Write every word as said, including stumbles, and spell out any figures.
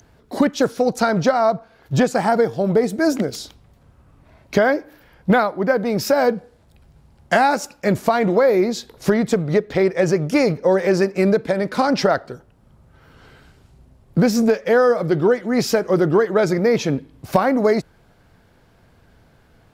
quit your full-time job just to have a home-based business. Okay? Now, with that being said, ask and find ways for you to get paid as a gig or as an independent contractor. This is the era of the Great Reset or the Great Resignation. Find ways